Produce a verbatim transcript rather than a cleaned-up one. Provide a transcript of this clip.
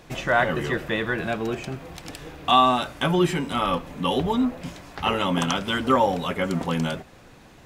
track that's your favorite in Evolution? Uh, Evolution, uh, the old one? I don't know, man. I, they're they're all like I've been playing that